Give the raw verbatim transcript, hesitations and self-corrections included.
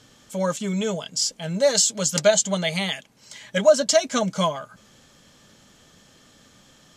for a few new ones, and this was the best one they had. It was a take-home car.